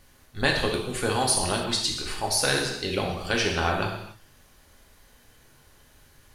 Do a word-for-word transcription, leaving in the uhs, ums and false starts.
Maître de conférences en linguistique française et langues régionales.